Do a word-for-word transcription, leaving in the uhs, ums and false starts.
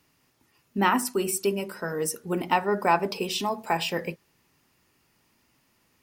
Mass wasting occurs whenever gravitational pressure exceeds